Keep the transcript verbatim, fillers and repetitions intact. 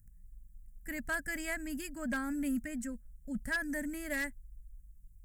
कृपा करियै मिगी गोदाम नेईं भेजो, उत्थै अंदर न्हेरा ऐ।